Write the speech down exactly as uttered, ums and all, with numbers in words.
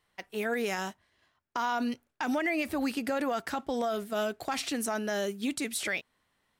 area. Um, I'm wondering if we could go to a couple of uh, questions on the YouTube stream.